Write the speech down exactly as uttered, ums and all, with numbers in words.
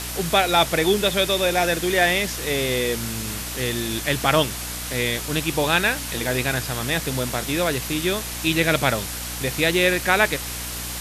un par, la pregunta sobre todo de la tertulia es eh, el, el parón. Eh, un equipo gana, el Cádiz gana en San Mamés, hace un buen partido, Vallecillo, y llega el parón. Decía ayer Cala que